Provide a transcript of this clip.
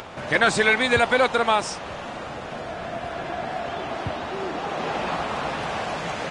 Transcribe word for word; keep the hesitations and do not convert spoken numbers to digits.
Que no se le olvide la pelota más.